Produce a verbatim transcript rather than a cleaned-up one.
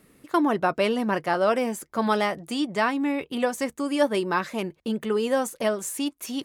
como el papel de marcadores como la D-dimer y los estudios de imagen, incluidos el C T